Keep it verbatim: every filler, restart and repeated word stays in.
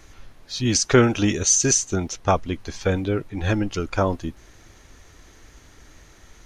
She is currently Assistant Public Defender in Hemingway County.